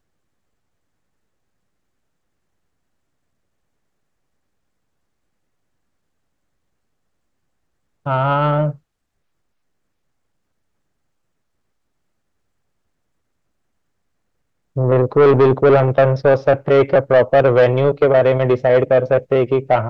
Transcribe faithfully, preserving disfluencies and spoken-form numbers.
हाँ। बिल्कुल बिल्कुल, हम तन सोच सकते हैं कि प्रॉपर वेन्यू के बारे में डिसाइड कर सकते हैं कि कहाँ